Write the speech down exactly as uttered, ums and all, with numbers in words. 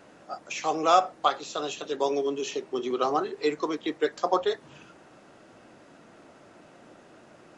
সংলাপ পাকিস্তানের সাথে বঙ্গবন্ধু শেখ মুজিবুর রহমানের, এরকম একটি প্রেক্ষাপটে